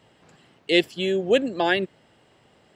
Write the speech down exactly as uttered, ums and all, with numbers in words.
If you wouldn't mind